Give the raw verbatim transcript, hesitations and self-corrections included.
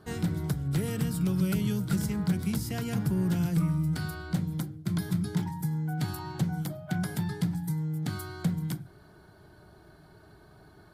Eres lo bello que siempre quise hallar por ahí.